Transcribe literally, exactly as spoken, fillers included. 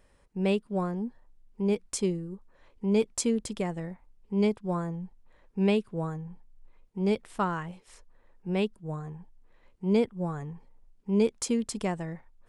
Make one, knit two, knit two together, knit one, make one, knit five, make one, knit one, knit two together,